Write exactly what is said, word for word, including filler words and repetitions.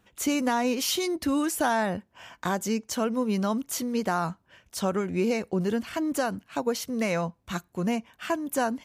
제 나이 쉰두 살. 아직 젊음이 넘칩니다. 저를 위해 오늘은 한 잔 하고 싶네요. 박군의 한 잔